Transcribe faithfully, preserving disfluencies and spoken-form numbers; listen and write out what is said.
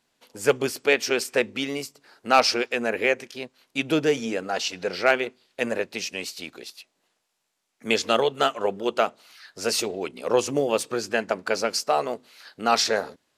забезпечує стабільність нашої енергетики і додає нашій державі енергетичної стійкості. Міжнародна робота за сьогодні. Розмова з президентом Казахстану, наше